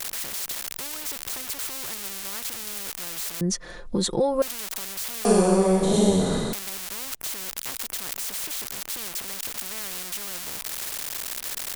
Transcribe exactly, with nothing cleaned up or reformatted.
Always a plentiful and inviting meal at Roselands was already upon the table, and they brought to its appetite sufficiently keen to make it very enjoyable.